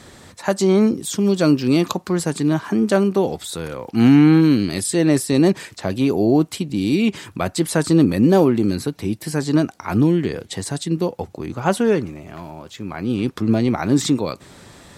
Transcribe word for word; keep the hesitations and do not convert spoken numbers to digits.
사진 이십 장 중에 커플 사진은 한 장도 없어요. 음, 에스엔에스에는 자기 오오티디 맛집 사진은 맨날 올리면서 데이트 사진은 안 올려요. 제 사진도 없고. 이거 하소연이네요. 지금 많이 불만이 많으신 것 같아요.